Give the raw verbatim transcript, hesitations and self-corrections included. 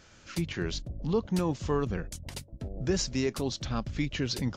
Features: look no further. This vehicle's top features include